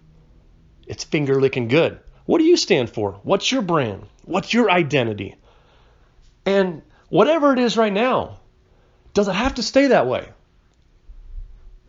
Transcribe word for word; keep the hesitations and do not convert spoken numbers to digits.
It's finger licking good. What do you stand for? What's your brand? What's your identity? And whatever it is right now, does it have to stay that way?